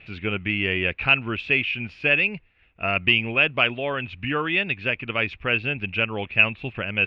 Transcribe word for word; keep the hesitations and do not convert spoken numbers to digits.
This is going to be a, a conversation setting uh, being led by Lawrence Burian, Executive Vice President and General Counsel for M S